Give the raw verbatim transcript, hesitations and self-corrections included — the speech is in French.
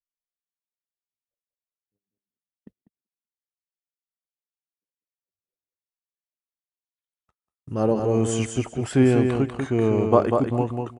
Bah alors, euh, si je peux te conseiller un truc, euh, bah écoute, moi,